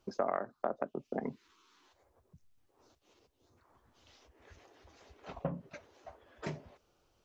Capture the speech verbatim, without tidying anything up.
are, that type of thing.